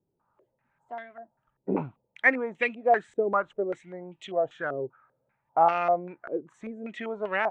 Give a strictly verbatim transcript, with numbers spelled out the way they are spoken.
Start over. Anyways, thank you guys so much for listening to our show. Um, season two is a wrap.